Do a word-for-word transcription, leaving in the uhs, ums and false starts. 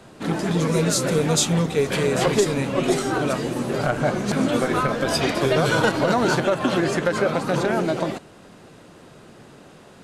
Beaucoup de journalistes nationaux qui a été sélectionné. Okay. Okay. Voilà. On va les faire passer là. Oh non, mais c'est pas tout, vous laissez passer la presse nationale, on attend.